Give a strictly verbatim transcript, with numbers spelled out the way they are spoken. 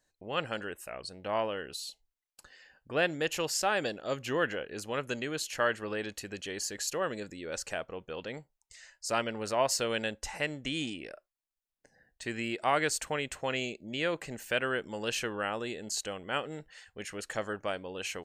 one hundred thousand dollars. Glenn Mitchell Simon of Georgia is one of the newest charged related to the J six storming of the U S Capitol building. Simon was also an attendee to the August twenty twenty Neo-Confederate Militia Rally in Stone Mountain, which was covered by Militia